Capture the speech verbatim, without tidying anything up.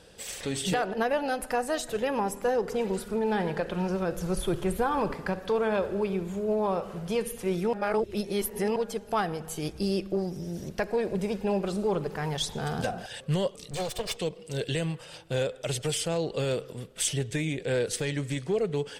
То есть... Да, наверное, надо сказать, что Лема оставил книгу воспоминаний, которая называется «Высокий замок», и которая о его детстве, юморе и истинноте памяти. И у... такой удивительный образ города, конечно. Да, но дело в том, что Лем э, разбросал э, следы э, своей любви к городу